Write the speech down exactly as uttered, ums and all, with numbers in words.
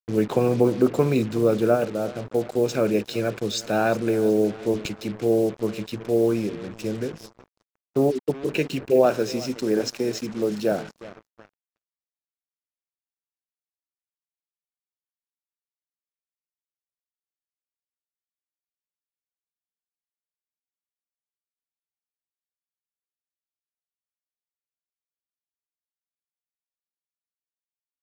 Voy con, voy, voy con mis dudas. Yo la verdad tampoco sabría quién apostarle o por qué equipo, por qué equipo ir, ¿me entiendes? ¿Tú, tú por qué equipo vas así si tuvieras que decirlo ya?